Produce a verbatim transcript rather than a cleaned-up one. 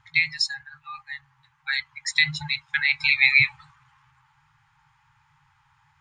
Voltage is analog and by extension infinitely variable.